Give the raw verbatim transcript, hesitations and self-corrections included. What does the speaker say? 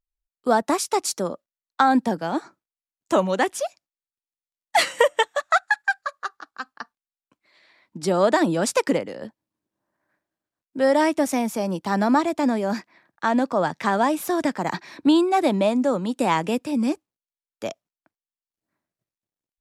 私たちとあんたが友達？冗談よしてくれる？ブライト先生に頼まれたのよ。あの子はかわいそうだからみんなで面倒見てあげてねって。